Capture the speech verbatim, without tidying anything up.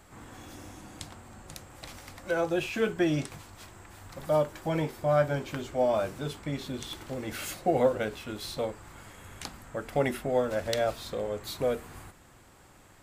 Now this should be about twenty-five inches wide. This piece is twenty-four inches, so or twenty-four and a half, so it's not